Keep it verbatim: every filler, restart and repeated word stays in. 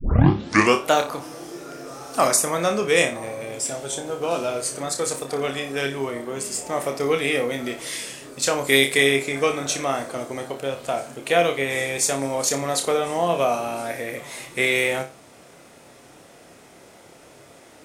Prova attacco. No, stiamo andando bene, stiamo facendo gol. La settimana scorsa ha fatto gol lui, questa settimana ha fatto gol io, quindi diciamo che, che, che i gol non ci mancano come coppia d'attacco. È chiaro che siamo, siamo una squadra nuova e, e